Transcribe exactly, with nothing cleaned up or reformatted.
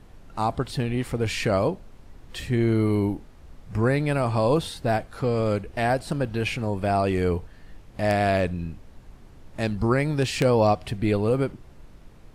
opportunity for the show to bring in a host that could add some additional value and and bring the show up to be a little bit